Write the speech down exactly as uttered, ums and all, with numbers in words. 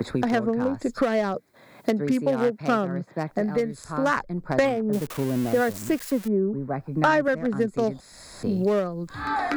which we I have only to cry out, and people will come and then slap, and bang. The there are six of you. We I represent the world.